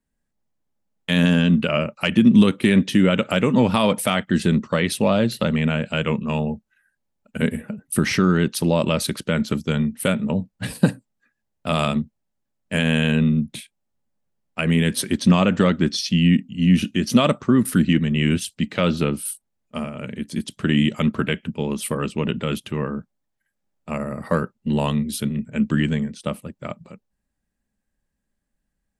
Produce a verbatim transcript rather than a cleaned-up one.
And uh, I didn't look into, I don't, I don't know how it factors in price-wise. I mean, I, I don't know. I, for sure, it's a lot less expensive than fentanyl. um, and I mean, it's it's not a drug that's usually, it's not approved for human use because of, uh, it's it's pretty unpredictable as far as what it does to our our heart, lungs, and and breathing and stuff like that. But